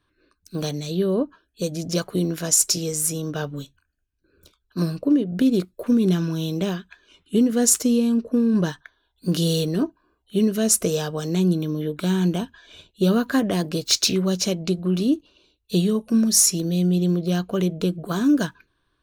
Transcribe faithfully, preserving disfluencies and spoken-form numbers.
nga nayo yagiggya ku Yunivasite y'e Zimbabwe. Mu nkumi bbiri kkumi na mwenda Yunivasite y'Enkumba ng'eno Yunivasite ya bwannannyini mu Uganda yawa Kadaga ekitiibwa kya diguli ey'okumusiima emirimu gy'akoledde eggwanga